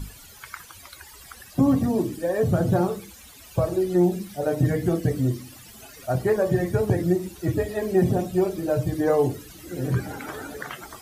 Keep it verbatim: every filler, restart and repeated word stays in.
Toujours, il y a un sachant parmi nous à la direction technique. Parce que la direction technique était un échantillon de la C E D E A O.